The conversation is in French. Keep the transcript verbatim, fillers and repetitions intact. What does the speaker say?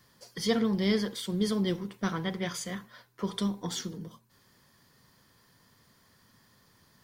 Irlandaises sont mises en déroute par un adversaire pourtant en sous-nombre.